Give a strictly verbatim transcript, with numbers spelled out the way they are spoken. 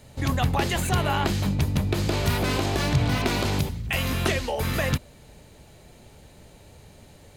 Una payasada. ¿En qué momento?